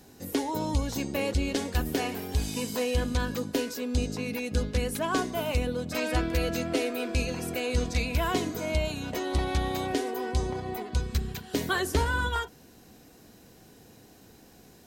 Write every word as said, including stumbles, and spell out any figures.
Fuge pedir um café que vem amargo, quente, me tire do pesadelo. Desacreditei, me belisquei o dia inteiro, mas não